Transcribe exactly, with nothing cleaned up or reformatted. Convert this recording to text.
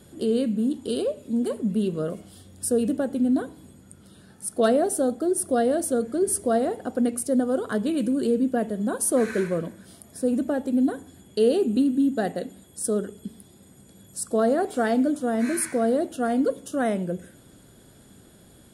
A B A இங்க B வரும் so இது பாத்தீங்கன்னா square circle square circle square அப்ப next என்ன வரும் again இது A B pattern தான் circle வரும் so இது பாத்தீங்கன்னா A B B pattern so square triangle triangle square triangle triangle